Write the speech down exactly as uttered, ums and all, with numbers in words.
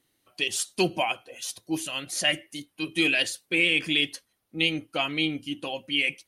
tubadest, kus on sätitud üles peeglid ning ka mingid objektid.